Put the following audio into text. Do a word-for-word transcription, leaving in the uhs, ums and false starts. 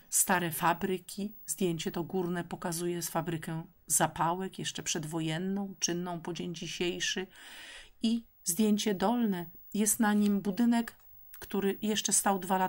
stare fabryki. Zdjęcie to górne pokazuje z fabrykę zapałek, jeszcze przedwojenną, czynną po dzień dzisiejszy. I zdjęcie dolne, jest na nim budynek, który jeszcze stał dwa lata